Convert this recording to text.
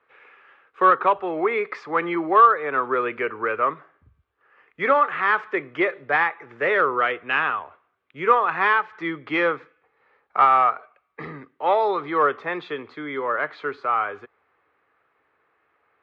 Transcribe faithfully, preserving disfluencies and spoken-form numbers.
for a couple weeks when you were in a really good rhythm. You don't have to get back there right now. You don't have to give uh, all of your attention to your exercise.